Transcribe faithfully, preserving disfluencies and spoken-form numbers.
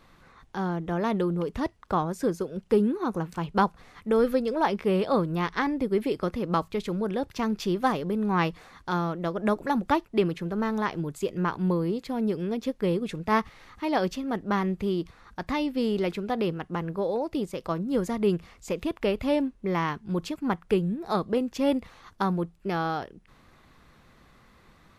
À, đó là đồ nội thất có sử dụng kính hoặc là vải bọc. Đối với những loại ghế ở nhà ăn thì quý vị có thể bọc cho chúng một lớp trang trí vải ở bên ngoài. À, đó, đó cũng là một cách để mà chúng ta mang lại một diện mạo mới cho những chiếc ghế của chúng ta. Hay là ở trên mặt bàn thì à, thay vì là chúng ta để mặt bàn gỗ thì sẽ có nhiều gia đình sẽ thiết kế thêm là một chiếc mặt kính ở bên trên, à, một... À,